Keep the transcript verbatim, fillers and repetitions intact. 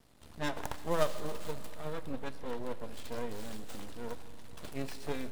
Now, what I, what I reckon the best way of work I'll just show you, and then we can do it, is to